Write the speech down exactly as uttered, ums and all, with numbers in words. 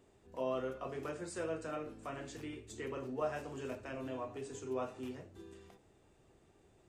और अब एक बार फिर से अगर चैनल फाइनेंशियली स्टेबल हुआ है तो मुझे लगता है इन्होंने वापस से शुरुआत की है।